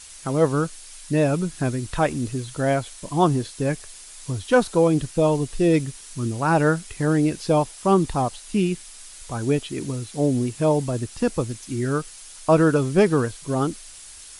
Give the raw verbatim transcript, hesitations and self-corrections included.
However, Neb, having tightened his grasp on his stick, was just going to fell the pig when the latter, tearing itself from Top's teeth, by which it was only held by the tip of its ear, uttered a vigorous grunt,